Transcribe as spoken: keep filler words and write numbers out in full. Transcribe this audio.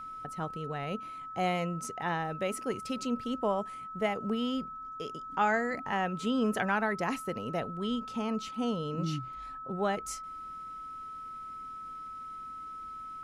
That's Healthy Way. And uh, basically it's teaching people that we, our um, genes are not our destiny, that we can change mm. what